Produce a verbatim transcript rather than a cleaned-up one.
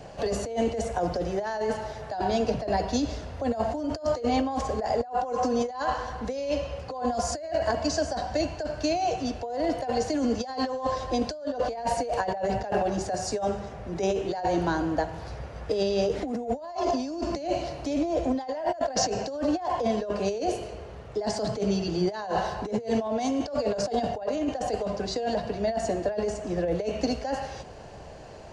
presentes, autoridades también que están aquí. Bueno, juntos tenemos la, la oportunidad de conocer aquellos aspectos que y poder establecer un diálogo en todo lo que hace a la descarbonización de la demanda. Eh, Uruguay y U T E tiene una larga trayectoria en lo que es la sostenibilidad, desde el momento que en los años cuarenta se construyeron las primeras centrales hidroeléctricas